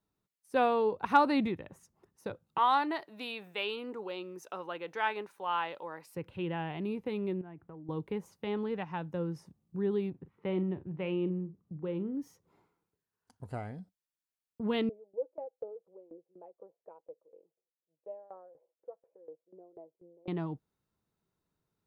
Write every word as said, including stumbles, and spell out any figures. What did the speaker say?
So how they do this. So on the veined wings of like a dragonfly or a cicada, anything in like the locust family that have those really thin vein wings. Okay. When you look at those wings microscopically, there are structures known as nano